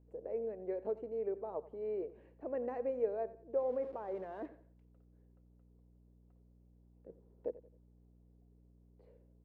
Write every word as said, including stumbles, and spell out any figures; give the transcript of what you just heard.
จะได้เงินเยอะเท่าที่นี่หรือเปล่าพี่ถ้ามันได้ไม่เยอะโดไม่ไปนะแต่แต่